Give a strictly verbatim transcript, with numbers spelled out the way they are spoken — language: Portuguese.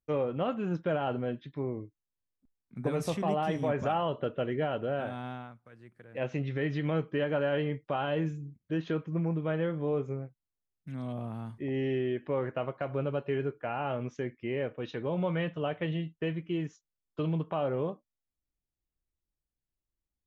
Tô- não desesperado, mas tipo, Deu uns começou a falar em chiliquinho, voz pá. alta, tá ligado? É. Ah, pode É crer. assim, de vez de manter a galera em paz, deixou todo mundo mais nervoso, né? Ó, E, pô, tava acabando a bateria do carro, não sei o quê. Pô, chegou um momento lá que a gente teve que. Todo mundo parou